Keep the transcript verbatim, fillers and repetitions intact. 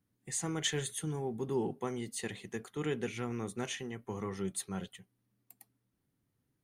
І саме через цю новобудову пам'ятці архітектури державного значення погрожують смертю.